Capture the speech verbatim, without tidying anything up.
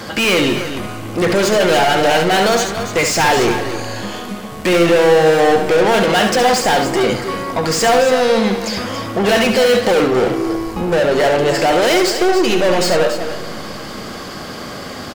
piel, después de lavando las manos te sale, pero, pero bueno, mancha bastante, aunque sea un, un granito de polvo. Bueno, ya hemos mezclado esto y vamos a ver.